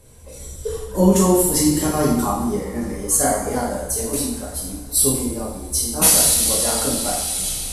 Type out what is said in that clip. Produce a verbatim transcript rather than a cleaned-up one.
欧洲复兴开发银行也认为，塞尔维亚的结构性转型速度要比其他转型国家更快。